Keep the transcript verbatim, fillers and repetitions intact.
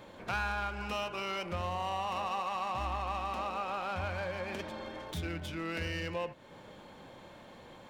Another night to dream of